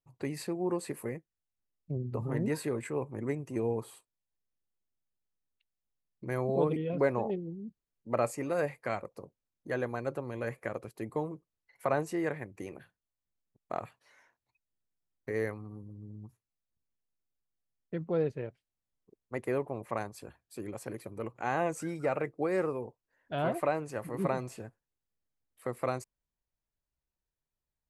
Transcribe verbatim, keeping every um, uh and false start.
No estoy seguro si fue dos mil Ujú. dieciocho o dos mil veintidós. Me voy, Podría ser. bueno, Brasil la descarto y Alemania también la descarto. Estoy con Francia y Argentina. Ah, em, ¿Qué puede ser? me quedo con Francia. Sí, la selección de los... Ah, sí, ya recuerdo. Fue ¿Ah? Francia, fue Francia. Fue Francia.